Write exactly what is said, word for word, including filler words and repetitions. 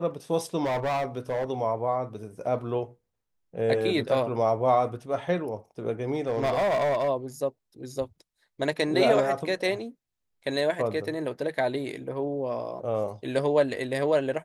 بتفصلوا مع بعض، بتقعدوا مع بعض، بتتقابلوا، آه، اكيد بتاكلوا اه. مع بعض، بتبقى حلوة، بتبقى جميلة ما اه والله. اه اه بالظبط بالظبط. ما انا كان لا ليا انا واحد كده اعتبر. تاني. كان ليا واحد كده اتفضل. تاني اللي قلت لك عليه، اللي هو اه. اللي هو اللي هو اللي راح